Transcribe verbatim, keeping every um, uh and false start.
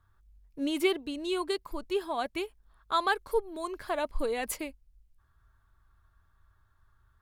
নিজের বিনিয়োগে ক্ষতি হওয়াতে আমার খুব মন খারাপ হয়ে আছে।